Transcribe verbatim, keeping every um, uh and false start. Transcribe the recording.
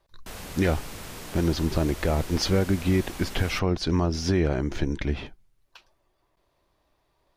Ja, wenn es um seine Gartenzwerge geht, ist Herr Scholz immer sehr empfindlich.